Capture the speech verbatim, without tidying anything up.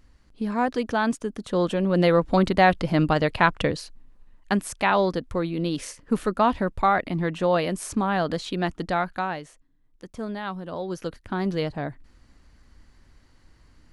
He hardly glanced at the children when they were pointed out to him by their captors, and scowled at poor Eunice, who forgot her part in her joy and smiled as she met the dark eyes that till now had always looked kindly at her.